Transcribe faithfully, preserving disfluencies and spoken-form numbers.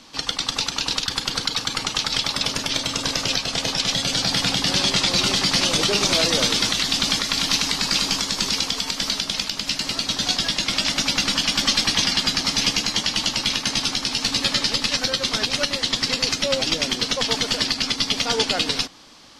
वो कर ले।